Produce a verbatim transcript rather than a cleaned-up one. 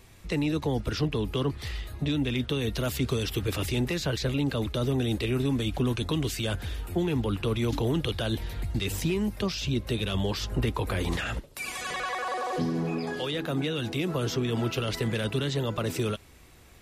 Tenido como presunto autor de un delito de tráfico de estupefacientes al serle incautado en el interior de un vehículo que conducía un envoltorio con un total de ciento siete gramos de cocaína. Hoy ha cambiado el tiempo, han subido mucho las temperaturas y han aparecido las